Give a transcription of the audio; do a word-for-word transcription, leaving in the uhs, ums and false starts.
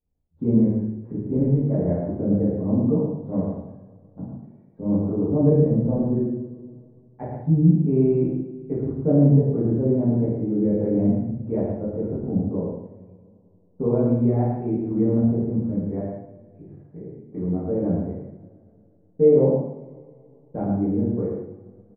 quienes se tienen que encargar justamente del económico son los hombres, ¿no? Son nosotros los hombres. Entonces, aquí eh, es justamente pues esa dinámica que ellos ya traían y que hasta cierto punto todavía eh, tuvieron una cierta influencia, este, digo, más adelante, pero también después